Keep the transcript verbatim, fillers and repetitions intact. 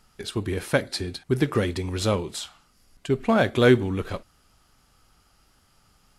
will be affected with the grading results. To apply a global lookup